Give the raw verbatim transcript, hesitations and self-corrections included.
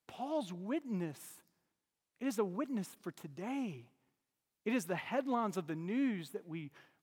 Paul's witness, it is a witness for today. It is the headlines of the news that we